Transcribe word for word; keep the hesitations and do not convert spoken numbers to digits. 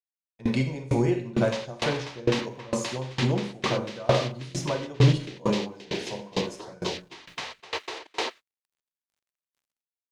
Entgegen den vorherigen drei Staffeln stellt die Operation Triunfo-Kandidaten dieses Mal jedoch nicht den Eurovision Song Contest teil.